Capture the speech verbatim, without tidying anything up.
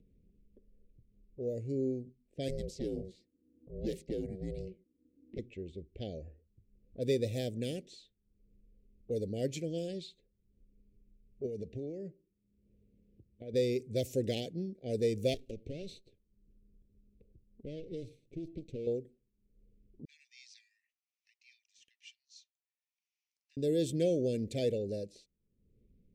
or who find themselves left out of any pictures of power? Are they the have-nots, or the marginalized, or the poor? Are they the forgotten? Are they the oppressed? Well, if truth be told, none of these are ideal descriptions. And there is no one title that's